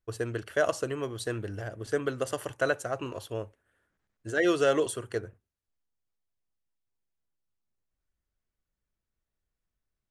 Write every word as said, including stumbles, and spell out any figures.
ابو سمبل كفايه اصلا، يوم ابو سمبل ده، ابو سمبل ده سفر ثلاث ساعات من اسوان، زيه زي الاقصر كده.